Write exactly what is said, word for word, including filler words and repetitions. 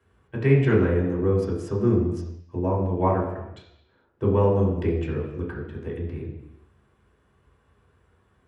A danger lay in the rows of saloons along the waterfront, the well-known danger of liquor to the Indian.